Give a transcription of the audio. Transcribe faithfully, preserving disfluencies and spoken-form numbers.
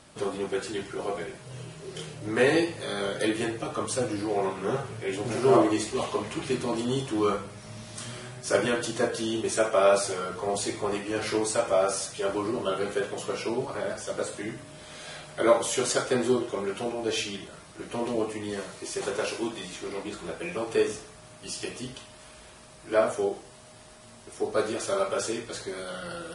tendinopathie les plus rebelles. Mais euh, elles ne viennent pas comme ça du jour au lendemain. Elles ont toujours une histoire comme toutes les tendinites où euh, ça vient petit à petit, mais ça passe. Quand on sait qu'on est bien chaud, ça passe. Puis un beau jour, malgré le fait qu'on soit chaud, hein, ça passe plus. Alors sur certaines zones comme le tendon d'Achille, le tendon rotulien et cette attache haute des ischio-jambiers, ce qu'on appelle l'anthèse ischiatique, là, il ne faut, faut pas dire ça va passer parce que... Euh,